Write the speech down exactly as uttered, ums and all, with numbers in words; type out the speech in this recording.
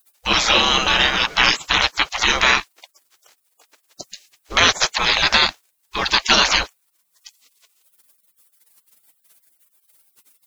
uzun dönemli perestörlük yapacağım ve büyük ihtimalle de burada kalacağım.